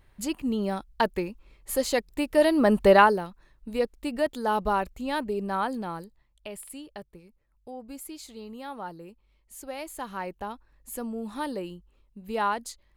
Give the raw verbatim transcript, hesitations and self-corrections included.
ਸਮਾਜਿਕ ਨਿਆਂ ਅਤੇ ਸਸ਼ਕਤੀਕਰਨ ਮੰਤਰਾਲਾ ਵਿਅਕਤੀਗਤ ਲਾਭਾਰਥੀਆਂ ਦੇ ਨਾਲ ਨਾਲ ਐੱਸਸੀ ਅਤੇ ਓਬੀਸੀ ਸ਼੍ਰੇਣੀਆਂ ਵਾਲੇ ਸਵੈ ਸਹਾਇਤਾ ਸਮੂਹਾਂ ਲਈ ਵਿਆਜ